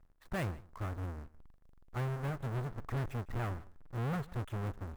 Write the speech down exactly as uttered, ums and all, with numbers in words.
"Stay!" cried Mary. "I am about to visit the clergy's house, and must take you with me."